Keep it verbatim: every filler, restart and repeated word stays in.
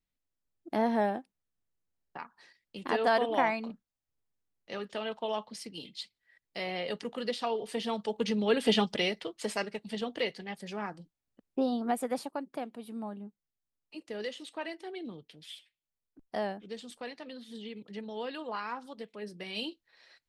Aham. Tá. Então eu Adoro coloco. carne. Eu, então eu coloco o seguinte: é, eu procuro deixar o feijão um pouco de molho, feijão preto. Você sabe que é com feijão preto, né? Feijoada. Sim, mas você deixa quanto tempo de molho? Então, eu deixo uns quarenta minutos. Ah, Eu deixo uns quarenta minutos de, de molho, lavo depois bem.